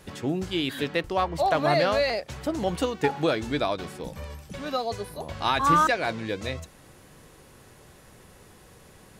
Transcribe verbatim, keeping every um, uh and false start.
좋은 게 있을 때 또 하고 싶다고 어, 왜, 하면 왜? 저는 멈춰도 돼. 뭐야 이거 왜 나가졌어? 왜 나가졌어? 아, 제 시작을 안 눌렸네.